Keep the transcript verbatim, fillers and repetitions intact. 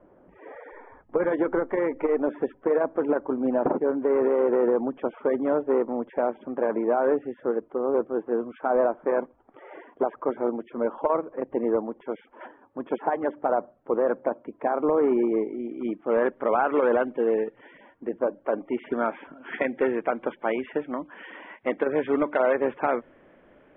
Bueno, yo creo que, que nos espera pues la culminación de, de, de, de muchos sueños, de muchas realidades y sobre todo de, pues, de un saber hacer las cosas mucho mejor. He tenido muchos muchos años para poder practicarlo y, y, y poder probarlo delante de, de tantísimas gentes de tantos países, ¿no? Entonces uno cada vez está